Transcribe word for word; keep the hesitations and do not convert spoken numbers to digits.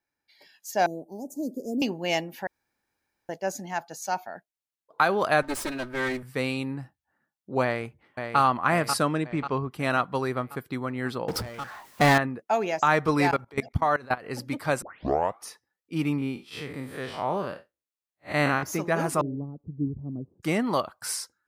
So I'll take any win for that doesn't have to suffer. I will add this in a very vain way. Um, I have so many people who cannot believe I'm fifty-one years old. And oh, yes. I believe yeah. a big part of that is because I'm eating the, all of it. And I Absolutely. think that has a lot to do with how my skin looks.